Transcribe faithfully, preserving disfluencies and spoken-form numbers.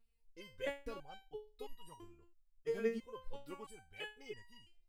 এই ব্যাটটার মান অত্যন্ত জঘন্য। এখানে কি কোনো ভদ্রগোছের ব্যাট নেই নাকি?